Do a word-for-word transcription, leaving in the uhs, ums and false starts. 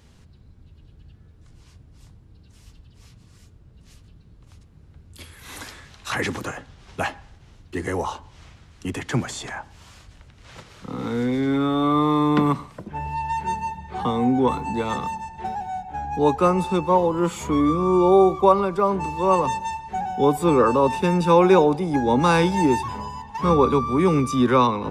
还是不对，来，笔给我，你得这么写。哎呀，韩管家，我干脆把我这水云楼关了张得了，我自个儿到天桥撂地，我卖艺去，那我就不用记账了。